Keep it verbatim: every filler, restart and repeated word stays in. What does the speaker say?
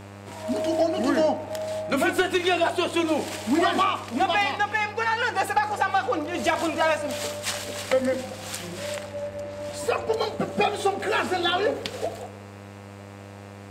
Nous trouvons, nous trouvons. Nous faisons cette immigration sur nous. Oui, maman. Nous payons, nous payons. C'est pas comme ça, moi, qu'on dit Japon traverse. C'est comment permission craser là, oui.